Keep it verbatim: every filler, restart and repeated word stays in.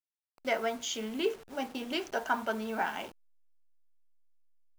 that when she leave when he leave the company right